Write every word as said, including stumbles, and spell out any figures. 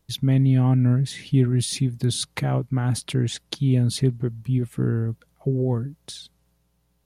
Among his many honors, he received the Scoutmaster's Key and Silver Beaver Awards.